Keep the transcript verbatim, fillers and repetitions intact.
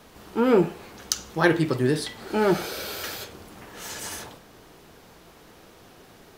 Mm. Why do people do this? Mm.